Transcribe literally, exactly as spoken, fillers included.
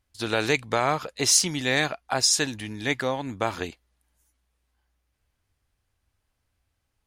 de la Legbar est similaire à celle d'une Leghorn barrée.